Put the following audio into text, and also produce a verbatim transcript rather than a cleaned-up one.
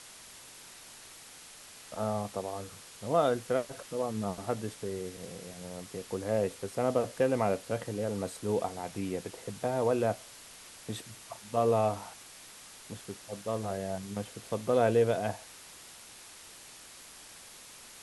اه طبعا. هو الفراخ طبعا ما حدش بي يعني ما بياكلهاش، بس انا بتكلم على الفراخ اللي هي المسلوقة العادية، بتحبها ولا مش بتفضلها؟ مش بتفضلها يعني، مش بتفضلها ليه بقى؟